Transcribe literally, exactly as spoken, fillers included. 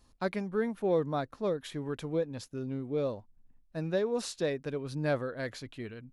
I can bring forward my clerks who were to witness the new will, and they will state that it was never executed.